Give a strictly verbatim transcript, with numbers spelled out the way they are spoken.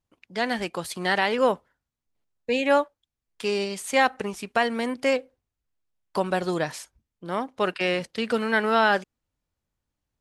ganas de cocinar algo, pero que sea principalmente con verduras, ¿no? Porque estoy con una nueva